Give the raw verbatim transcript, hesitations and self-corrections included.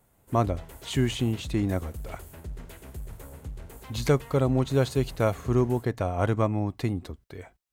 まだ就寝していなかった。自宅から持ち出してきた古ぼけたアルバムを手に取って